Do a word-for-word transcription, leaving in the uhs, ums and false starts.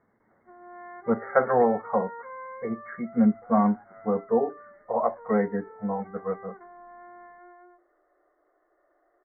With federal help, eight treatment plants were built or upgraded along the river.